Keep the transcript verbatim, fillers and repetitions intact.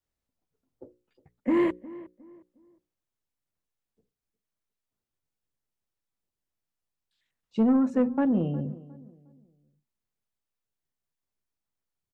Do you know what's so funny?